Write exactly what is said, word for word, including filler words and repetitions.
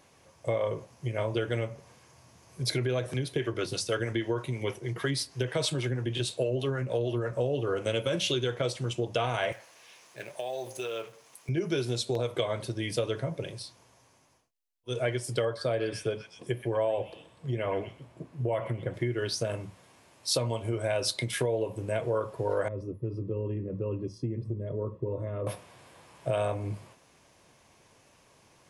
uh, you know, they're going to, it's going to be like the newspaper business. They're going to be working with increased, their customers are going to be just older and older and older. And then eventually their customers will die and all of the new business will have gone to these other companies. I guess the dark side is that if we're all, you know, walking computers, then someone who has control of the network or has the visibility and the ability to see into the network will have, um,